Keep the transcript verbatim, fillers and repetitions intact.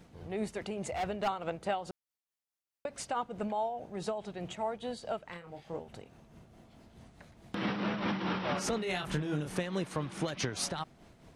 News thirteen's Evan Donovan tells us a quick stop at the mall resulted in charges of animal cruelty. Sunday afternoon, a family from Fletcher stopped